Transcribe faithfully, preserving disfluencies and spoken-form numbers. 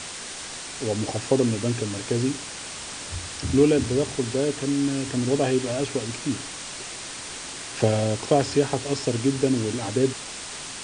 ومخفضة من البنك المركزي، لولا التدخل ده كان كان الوضع هيبقى أسوأ بكتير. فقطاع السياحة اتأثر جدا، والأعداد